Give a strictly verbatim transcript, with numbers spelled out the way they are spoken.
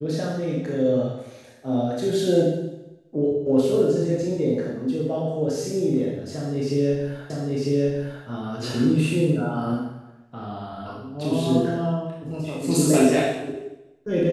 说像那个，呃，就是我我说的这些经典，可能就包括新一点的，像那些像那些啊、陈奕迅啊，啊、就是可能哦，那种富士山下。